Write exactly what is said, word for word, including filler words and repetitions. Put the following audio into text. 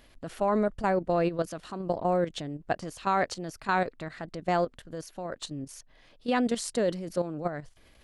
The former ploughboy was of humble origin, but his heart and his character had developed with his fortunes. He understood his own worth.